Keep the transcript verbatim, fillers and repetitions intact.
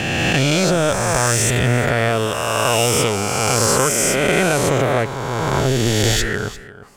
also